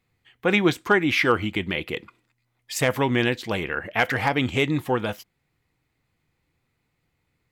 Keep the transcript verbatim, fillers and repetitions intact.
but he was pretty sure he could make it. Several minutes later, after having hidden for the